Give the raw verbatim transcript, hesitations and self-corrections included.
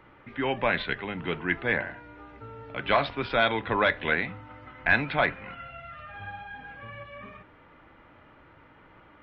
Keep your bicycle in good repair. Adjust the saddle correctly and tighten.